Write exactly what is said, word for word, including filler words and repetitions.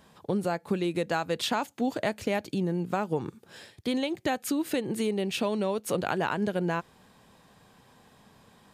Unser Kollege David Schafbuch erklärt Ihnen, warum. Den Link dazu finden Sie in den Shownotes und alle anderen Nachrichten